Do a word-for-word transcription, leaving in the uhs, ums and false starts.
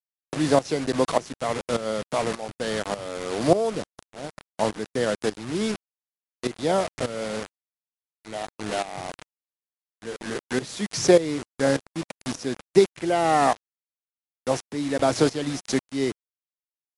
plus anciennes démocraties par, euh, parlementaires euh, au monde, hein, Angleterre, États-Unis, eh bien, euh, la, la, le, le, le succès d'un type qui se déclare dans ce pays là-bas socialiste, ce qui est